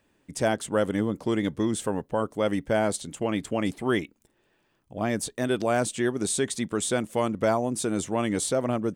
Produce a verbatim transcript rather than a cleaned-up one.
tax revenue, including a boost from a park levy passed in twenty twenty-three. Alliance ended last year with a sixty percent fund balance and is running a seven hundred